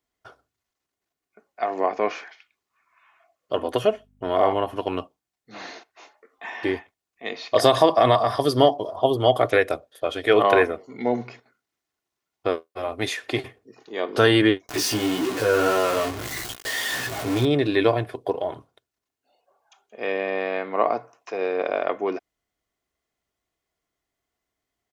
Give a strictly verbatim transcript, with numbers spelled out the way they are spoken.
أربعتاشر. أربعتاشر؟ ما أول اه مرة في الرقم ده. اوكي. ماشي اصلا كمل. حف... انا حافظ موقع حافظ مواقع ثلاثة، فعشان كده قلت اه ثلاثة. ممكن. ماشي اوكي. يلا. طيب يا سيدي، آه... مين اللي لعن في القرآن؟ آه، امرأة آه، أبو لهب.